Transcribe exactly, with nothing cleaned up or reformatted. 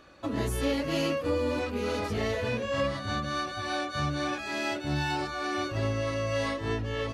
Na siebie kupicie.